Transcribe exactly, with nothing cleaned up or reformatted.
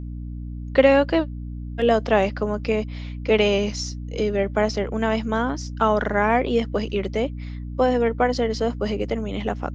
Creo que la otra vez como que querés eh, ver para hacer una vez más, ahorrar y después irte, puedes ver para hacer eso después de que termines la facu.